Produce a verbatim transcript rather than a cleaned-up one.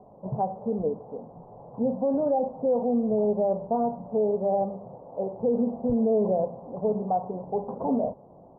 ընթացքիլեջը եւ բոլոր այդ շեղումները, բացերը, թերությունները, որի մասին խոսում է